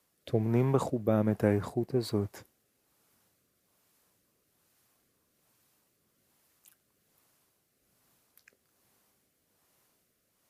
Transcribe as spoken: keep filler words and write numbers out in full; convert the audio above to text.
טומנים בחובם את האיכות הזאת.